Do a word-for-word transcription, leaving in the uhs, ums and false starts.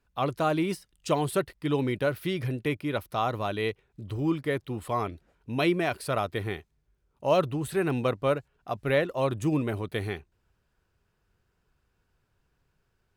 اڈتالیس ، چوسٹھ کلومیٹر فی گھنٹے کی رفتار والے دھول کے طوفان مئی میں اکثر آتے ہیں اور دوسرے نمبر پر اپریل اور جون میں ہوتے ہیں۔